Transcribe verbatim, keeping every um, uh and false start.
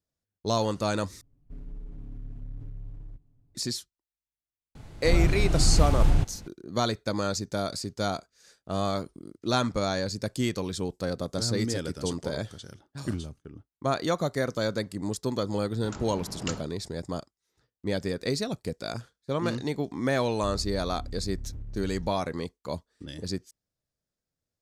lauantaina. Siis ei riitä sanat välittämään sitä, sitä uh, lämpöä ja sitä kiitollisuutta, jota tässä itsekin tuntee. Kyllä, kyllä. Mä joka kerta jotenkin, musta tuntuu, että mulla on joku sellainen puolustusmekanismi, että mä mietin, että ei siellä ole ketään. Siellä on mm. me, niinku me ollaan siellä ja sit tyyliin Baarimikko niin. Ja sit